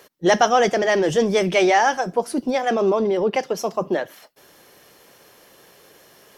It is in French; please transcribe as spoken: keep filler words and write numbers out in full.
La parole est à Madame Geneviève Gaillard, pour soutenir l'amendement numéro quatre cent trente-neuf.